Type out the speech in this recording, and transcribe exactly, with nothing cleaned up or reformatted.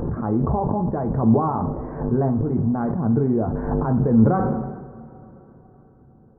ไขข้อข้องใจคำว่าแหล่งผลิตนายทหารเรืออันเป็นรัฐ